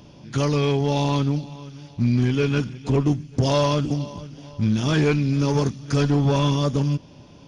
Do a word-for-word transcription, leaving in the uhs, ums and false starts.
കളവാനും നിലനെ കൊടുപ്പാനും നായന്നവർക്കനുവാദം